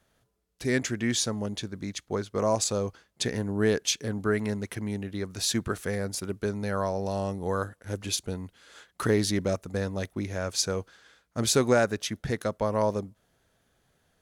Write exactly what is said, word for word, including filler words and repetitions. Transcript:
to introduce someone to the Beach Boys, but also to enrich and bring in the community of the super fans that have been there all along or have just been crazy about the band like we have. So I'm so glad that you pick up on all the